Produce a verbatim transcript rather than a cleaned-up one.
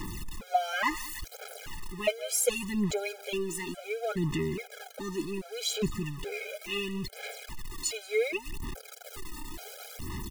life, when you see them doing things that you want to do or that you wish you could do, and to you,